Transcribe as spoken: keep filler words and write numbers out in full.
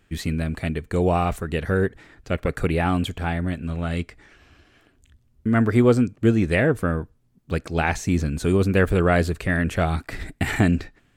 You've seen them kind of go off or get hurt. Talked about Cody Allen's retirement and the like. Remember, he wasn't really there for like last season, so he wasn't there for the rise of Karen Chalk. And